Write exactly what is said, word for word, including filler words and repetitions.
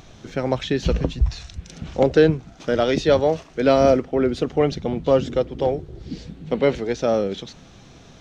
faire marcher sa petite antenne. Enfin, elle a réussi avant, mais là le, problème, le seul problème c'est qu'elle monte pas jusqu'à tout en haut. Enfin bref, je verrai ça euh, sur